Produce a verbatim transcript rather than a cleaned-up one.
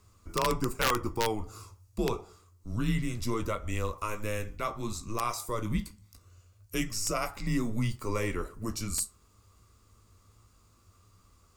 Dog devoured the bone. But really enjoyed that meal. And then that was last Friday week. Exactly a week later, which is